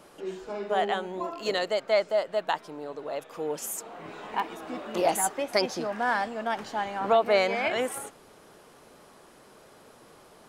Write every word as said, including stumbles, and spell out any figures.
But, um, you know, they're, they're, they're backing me all the way, of course. That is good news. Yes, now, this thank is you. your man, your knight in shining armour. Robin.